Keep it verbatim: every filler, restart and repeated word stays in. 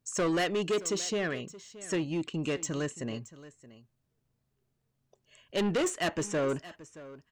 So let me get to sharing so you can get to listening. In this episode,